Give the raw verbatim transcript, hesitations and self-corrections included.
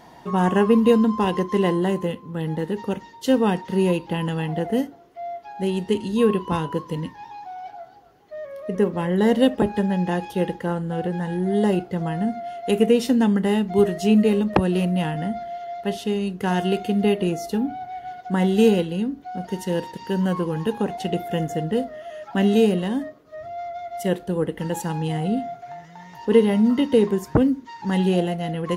വറവിൻ്റെ ഒന്നും പാകത്തിലല്ല ഇത് വേണ്ടത്, കുറച്ച് വാട്ടറി ആയിട്ടാണ് വേണ്ടത്. ഇത് ഈ ഒരു പാകത്തിന്. ഇത് വളരെ പെട്ടെന്ന് ഉണ്ടാക്കിയെടുക്കാവുന്ന ഒരു നല്ല ഐറ്റമാണ്. ഏകദേശം നമ്മുടെ ബുർജീൻ്റെ എല്ലാം പോലെ തന്നെയാണ്. പക്ഷേ ഗാർലിക്കിൻ്റെ ടേസ്റ്റും മല്ലിയിലയും ഒക്കെ ചേർക്കുന്നത് കൊണ്ട് കുറച്ച് ഡിഫറൻസ് ഉണ്ട്. മല്ലിയില ചേർത്ത് കൊടുക്കേണ്ട സമയമായി. ഒരു രണ്ട് ടേബിൾ സ്പൂൺ മല്ലിയില ഞാനിവിടെ